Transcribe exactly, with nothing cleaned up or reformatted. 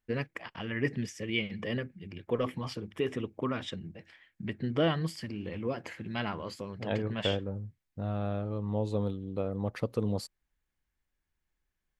هناك على الريتم السريع. انت هنا الكرة في مصر بتقتل الكرة عشان ب- بتضيع نص ال- الوقت في الملعب اصلا وانت ايوه بتتمشى. فعلا. آه معظم الماتشات المصرية